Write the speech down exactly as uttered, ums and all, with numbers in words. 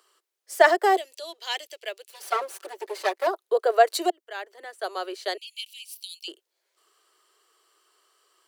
సహకారంతో భారత ప్రభుత్వ సాంస్కృతిక శాఖ ఒక వర్చువల్ ప్రార్థనా సమావేశాన్ని నిర్వహిస్తోంది.